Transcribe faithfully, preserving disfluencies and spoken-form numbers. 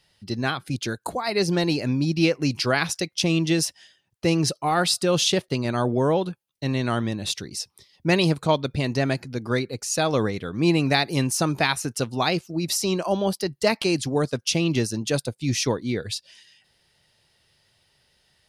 did not feature quite as many immediately drastic changes, things are still shifting in our world and in our ministries. Many have called the pandemic the Great Accelerator, meaning that in some facets of life, we've seen almost a decade's worth of changes in just a few short years.